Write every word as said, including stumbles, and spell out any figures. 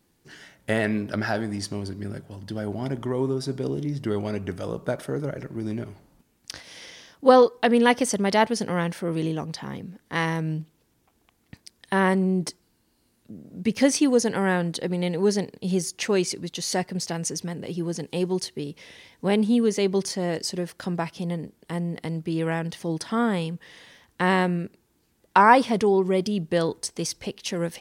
And I'm having these moments of being like, well, do I want to grow those abilities? Do I want to develop that further? I don't really know. Well, I mean, like I said, my dad wasn't around for a really long time. Um, and because he wasn't around, I mean, and it wasn't his choice, it was just circumstances meant that he wasn't able to be. When he was able to sort of come back in and, and, and be around full time, um, I had already built this picture of